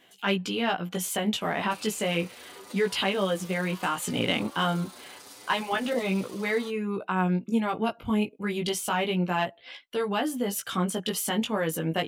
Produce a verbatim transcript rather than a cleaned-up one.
idea of the centaur, I have to say, your title is very fascinating. Um, I'm wondering where you, um, you know, at what point were you deciding that there was this concept of centaurism that